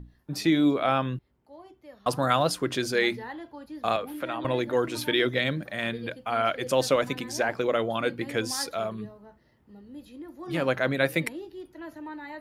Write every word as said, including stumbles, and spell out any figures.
To um, Miles Morales, which is a uh, phenomenally gorgeous video game, and uh, it's also, I think, exactly what I wanted because, um, yeah, like, I mean, I think